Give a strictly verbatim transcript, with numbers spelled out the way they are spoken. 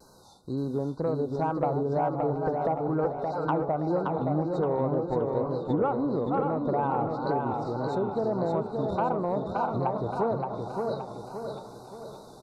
Y dentro de esa variedad de espectáculos hay también mucho deporte. Y lo ha habido en otras ediciones. Hoy queremos fijarnos en la que fue, la que fue.